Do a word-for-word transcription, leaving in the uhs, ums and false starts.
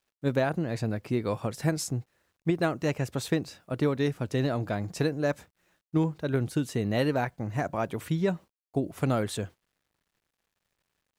med værten Alexander Kirkegaard Holst Hansen. Mit navn det er Kasper Svendt, og det var det for denne omgang Talentlab. Nu der løber tid til nattevagten her på Radio fire. God fornøjelse.